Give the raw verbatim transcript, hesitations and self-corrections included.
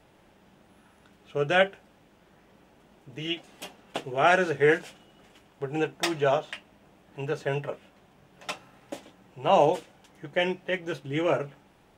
so that the wire is held between the two jars in the center. Now you can take this lever